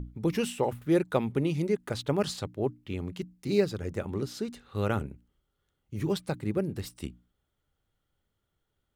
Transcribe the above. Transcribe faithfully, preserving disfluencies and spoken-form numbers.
بہٕ چھس سافٹ ویئر کمپنی ہنٛد کسٹمر سپورٹ ٹیم کہ تیز ردعمل سۭتۍ حیران۔ یہ اوس تقریبا دٔستی!